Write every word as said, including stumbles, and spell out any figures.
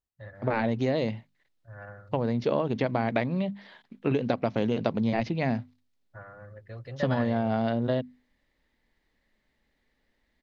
bài À, này kia ấy, à, không phải dành chỗ kiểm tra bài đánh. Luyện tập là phải luyện tập ở nhà trước nha, à, kiểu kiểm tra xong rồi bài. à, lên